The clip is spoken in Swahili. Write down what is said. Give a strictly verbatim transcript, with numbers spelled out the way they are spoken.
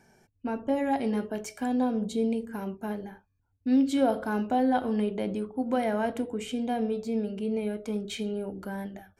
Mapera inapatikana mjini Kampala. Mji wa Kampala una idadi kubwa ya watu kushinda miji mingine yote nchini Uganda.